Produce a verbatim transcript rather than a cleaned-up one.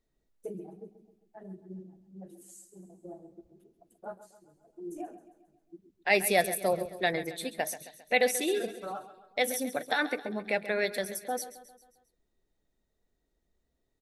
Ahí sí haces todos los planes de chicas. Pero sí, eso es importante, como que aprovechas espacio.